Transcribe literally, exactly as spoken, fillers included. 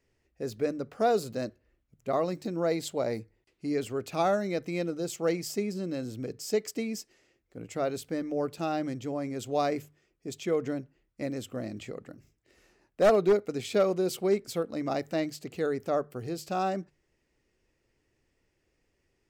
has been the president of Darlington Raceway. He is retiring at the end of this race season in his mid-sixties, going to try to spend more time enjoying his wife, his children, and his grandchildren. That'll do it for the show this week. Certainly my thanks to Kerry Tharp for his time.